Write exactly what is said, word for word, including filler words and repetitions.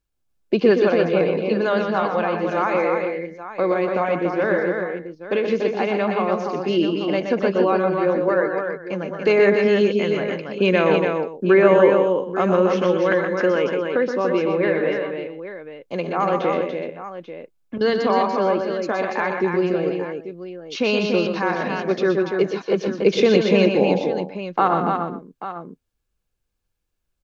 because it's what I do, even though it's not what I desired or what I thought I deserved. But it was just like I didn't know how else to be, and I took like a lot of real work and like therapy and like you know real emotional work to like first of all be aware of it and acknowledge it. But then to also like try to actively like change those patterns, which are it's it's extremely painful. Um, um